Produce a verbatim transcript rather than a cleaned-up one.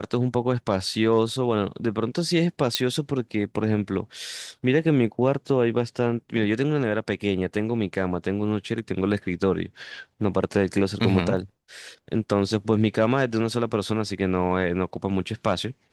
cuarto es un poco espacioso. Bueno, de pronto sí es espacioso porque, por ejemplo, mira que en mi cuarto hay bastante. Mira, yo tengo una nevera pequeña, tengo mi cama, tengo un nochero y tengo el escritorio, no parte del closet como Ujú. tal. Entonces, pues mi cama es de una sola persona, así que no, eh, no ocupa mucho espacio.